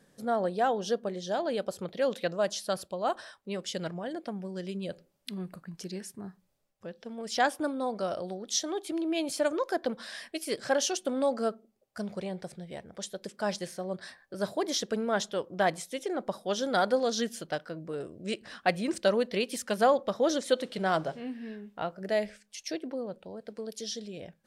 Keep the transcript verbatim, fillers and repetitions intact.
Знала, я уже полежала, я посмотрела, я два часа спала, мне вообще нормально там было или нет. Ой, как интересно. Поэтому сейчас намного лучше, но тем не менее все равно к этому, видите, хорошо, что много конкурентов, наверное, потому что ты в каждый салон заходишь и понимаешь, что да, действительно, похоже, надо ложиться, так как бы один, второй, третий сказал, похоже, все-таки надо. Угу. А когда их чуть-чуть было, то это было тяжелее.